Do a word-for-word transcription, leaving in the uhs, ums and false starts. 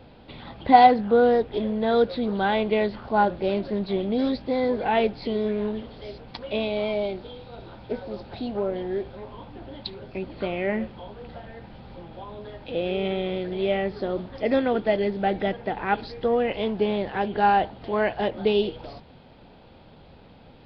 Passbook, notes, reminders, clock, game center, newsstands, iTunes, and it's this P word right there. And yeah, so I don't know what that is, but I got the App Store, and then I got four updates